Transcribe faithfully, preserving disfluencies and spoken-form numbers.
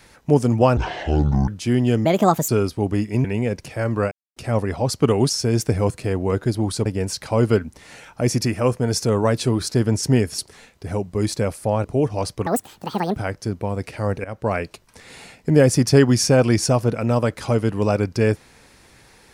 More than one hundred junior medical officers will be interning at Canberra Calvary Hospital, says the healthcare workers will support against COVID. A C T Health Minister Rachel Stephen-Smith to help boost our fight port hospitals that are heavily impacted by the current outbreak. In the A C T, we sadly suffered another COVID-related death